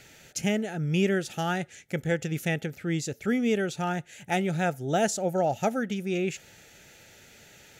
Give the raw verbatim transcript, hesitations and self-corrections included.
ten meters high compared to the Phantom three's three meters high, and you'll have less overall hover deviation